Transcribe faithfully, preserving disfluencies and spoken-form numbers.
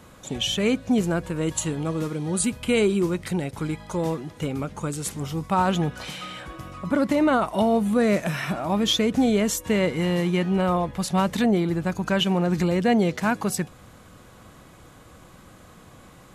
šetnji, znate već mnogo dobre muzike i uvek nekoliko tema koje zaslužuju pažnju. Prva tema ove, ove šetnje jeste jedno posmatranje ili da tako kažemo nadgledanje kako se